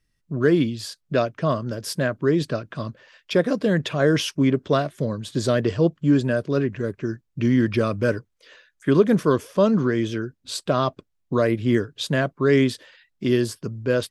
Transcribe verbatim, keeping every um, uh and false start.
raise dot com. That's snap raise dot com. Check out their entire suite of platforms designed to help you as an athletic director do your job better. If you're looking for a fundraiser, stop right here. SnapRaise is the best